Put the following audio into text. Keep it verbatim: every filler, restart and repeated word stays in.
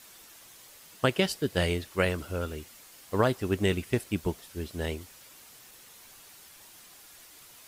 My guest today is Graham Hurley, a writer with nearly fifty books to his name.